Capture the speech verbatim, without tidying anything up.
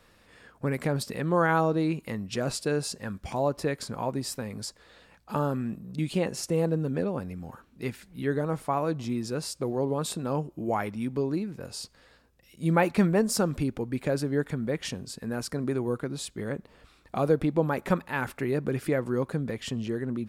When it comes to immorality and justice and politics and all these things, um, you can't stand in the middle anymore. If you're going to follow Jesus, the world wants to know, why do you believe this? You might convince some people because of your convictions, and that's going to be the work of the Spirit. Other people might come after you, but if you have real convictions, you're going to be